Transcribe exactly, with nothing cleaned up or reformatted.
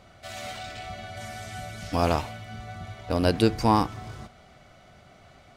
Voilà. Là, on a deux points.